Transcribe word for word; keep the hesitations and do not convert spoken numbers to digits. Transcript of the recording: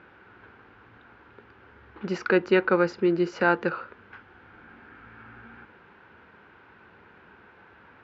дискотека восьмидесятых